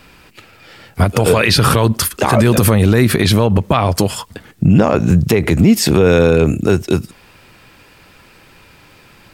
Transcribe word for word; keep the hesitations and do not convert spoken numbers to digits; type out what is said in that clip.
Maar toch wel is een groot uh, gedeelte nou, van je leven is wel bepaald, toch? Nou, ik denk het niet. Uh, het, het,